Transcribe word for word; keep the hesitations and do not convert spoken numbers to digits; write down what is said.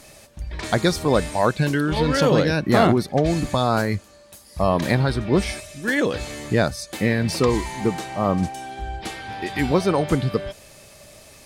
I guess for like bartenders oh, and really? stuff like that. Yeah, huh. It was owned by um, Anheuser-Busch. Really? Yes. And so the um, it, it wasn't open to the